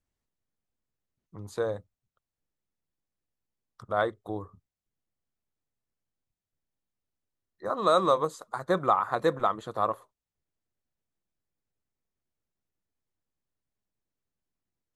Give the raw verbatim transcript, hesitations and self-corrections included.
إنسان. لعيب كورة. يلا يلا بس هتبلع هتبلع مش هتعرفه.